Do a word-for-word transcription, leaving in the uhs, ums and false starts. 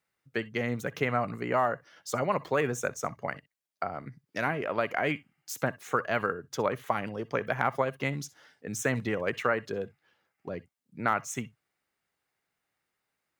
big games that came out in V R. So I want to play this at some point. Um, and I like I spent forever till I finally played the Half-Life games. And same deal. I tried to like not see